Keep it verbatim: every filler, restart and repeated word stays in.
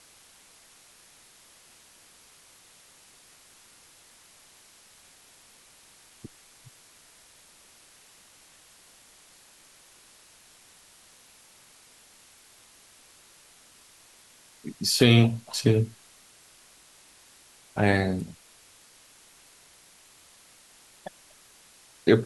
Sim, sim. É, eu